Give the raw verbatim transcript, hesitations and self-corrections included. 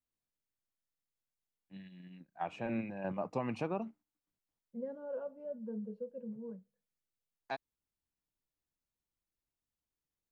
مم، عشان مقطوع من شجرة. يا نهار ابيض، ده انت شاطر موت.